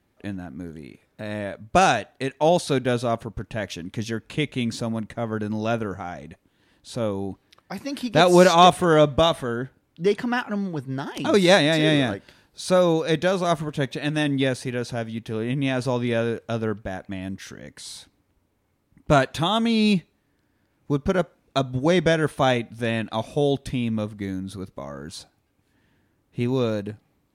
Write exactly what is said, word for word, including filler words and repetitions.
in that movie. Uh, but it also does offer protection because you're kicking someone covered in leather hide. So I think he gets that would st- offer a buffer. They come at him with knives. Oh, yeah, yeah, too, yeah, yeah. Like, so it does offer protection. And then, yes, he does have utility. And he has all the other, other Batman tricks. But Tommy would put up a way better fight than a whole team of goons with bars. He would.